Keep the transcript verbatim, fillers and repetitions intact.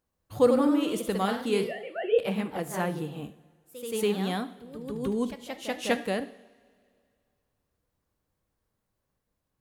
خرما میں استعمال کیے جانے والے اہم اجزاء یہ ہیں: سیویاں، دودھ، شکر